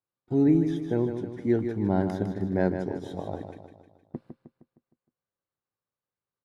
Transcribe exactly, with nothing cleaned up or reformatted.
Please don't appeal to my sentimental side.